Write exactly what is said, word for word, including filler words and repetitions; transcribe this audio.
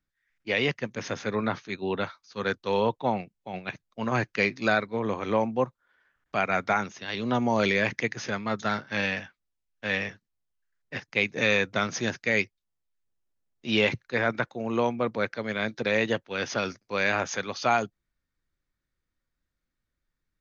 Y ahí es que empecé a hacer unas figuras, sobre todo con, con es- unos skates largos, los longboard, para dancing. Hay una modalidad de skate que se llama dan- eh, eh, skate, eh, dancing skate. Y es que andas con un longboard, puedes caminar entre ellas, puedes, sal- puedes hacer los saltos